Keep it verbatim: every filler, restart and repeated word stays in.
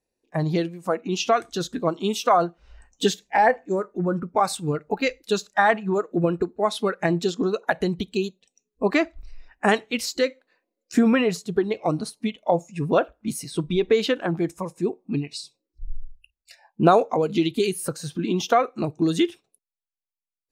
and here we find install. Just click on install. Just add your Ubuntu password. Okay, just add your Ubuntu password and just go to the authenticate. Okay, and it's take few minutes depending on the speed of your P C. So be patient and wait for a few minutes. Now our J D K is successfully installed. Now close it.